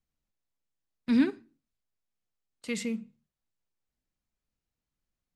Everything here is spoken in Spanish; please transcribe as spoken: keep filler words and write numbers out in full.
Ujú. Sí, sí.